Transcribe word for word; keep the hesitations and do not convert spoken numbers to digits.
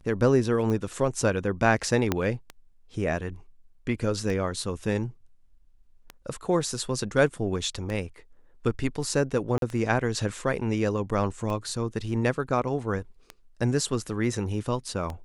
Their bellies are only the front side of their backs anyway," he added, "because they are so thin." Of course, this was a dreadful wish to make, but people said that one of the adders had frightened the yellow-brown frog so that he never got over it, and this was the reason he felt so.